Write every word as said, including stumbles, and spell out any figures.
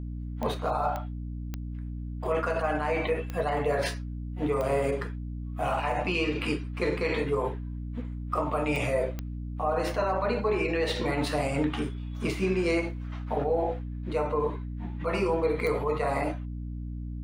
उसका Kolkata night Riders जो है एक आईपीएल की क्रिकेट जो कंपनी है, और इस तरह बड़ी बड़ी इन्वेस्टमेंट्स हैं इनकी। इसीलिए वो जब बड़ी उम्र के हो जाएं